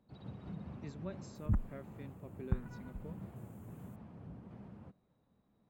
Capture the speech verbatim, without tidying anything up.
Is white soft paraffin popular in Singapore?